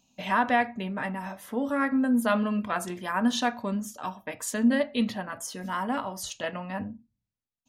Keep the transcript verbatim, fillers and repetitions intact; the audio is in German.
beherbergt neben einer hervorragenden Sammlung brasilianischer Kunst auch wechselnde internationale Ausstellungen.